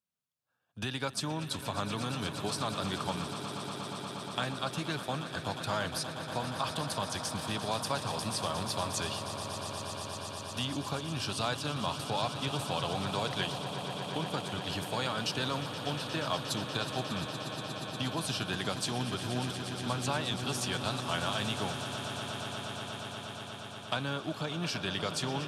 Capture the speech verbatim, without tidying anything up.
Delegation zu Verhandlungen mit Russland angekommen. Ein Artikel von Epoch Times vom achtundzwanzigsten Februar zweitausendzweiundzwanzig. Die ukrainische Seite macht vorab ihre Forderungen deutlich. Unverzügliche Feuereinstellung und der Abzug der Truppen. Die russische Delegation betont, man sei interessiert an einer Einigung. Eine ukrainische Delegation